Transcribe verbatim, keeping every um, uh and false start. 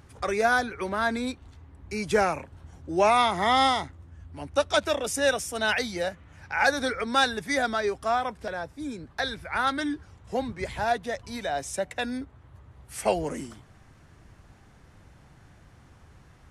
ريال عماني إيجار. وها منطقة الرسيل الصناعية عدد العمال اللي فيها ما يقارب ثلاثين ألف عامل، هم بحاجة إلى سكن فوري.